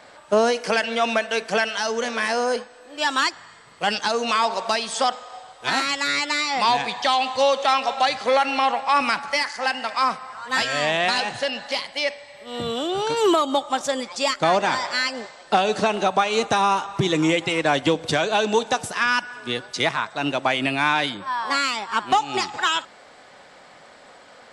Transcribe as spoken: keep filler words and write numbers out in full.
ơi khăn nhom mình đôi khăn âu đấy mày ơi đi mà khăn âu mau có bay sốt này này này mau bị tròn cô tròn có bay khăn mau rồi o mà té khăn rồi o này bao xin chạy tiết mờ một mà xin chạy có nè ở khăn cả bay ta vì là nghe thì là dục chở ở mũi tắc sát việc chế hạt lên cả bay nè ai này à bốc nè